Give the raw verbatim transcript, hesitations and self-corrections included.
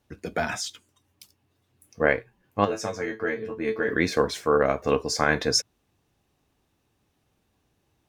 the best. Right. Well, that sounds like a great, it'll be a great resource for uh, political scientists.